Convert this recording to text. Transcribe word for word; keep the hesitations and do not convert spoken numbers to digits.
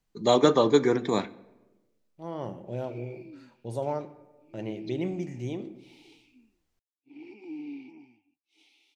Dalga dalga görüntü var. Ha, o ya o o zaman hani benim bildiğim